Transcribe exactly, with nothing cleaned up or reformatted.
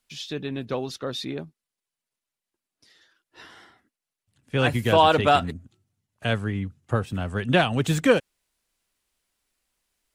interested in Adolis Garcia? I feel like I you guys thought have about every person I've written down, which is good.